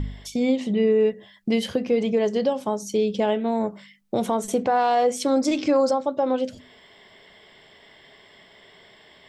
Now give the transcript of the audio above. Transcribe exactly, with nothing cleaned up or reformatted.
de, de trucs euh, dégueulasses dedans. Enfin, c'est carrément. Enfin, c'est pas. Si on dit qu'aux enfants de pas manger trop